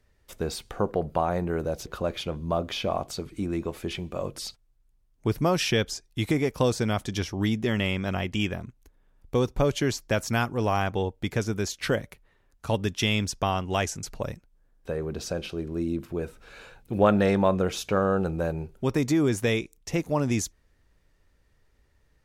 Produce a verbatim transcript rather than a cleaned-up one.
this purple binder that's a collection of mugshots of illegal fishing boats. With most ships, you could get close enough to just read their name and I D them. But with poachers, that's not reliable because of this trick called the James Bond license plate. They would essentially leave with one name on their stern and then... What they do is they take one of these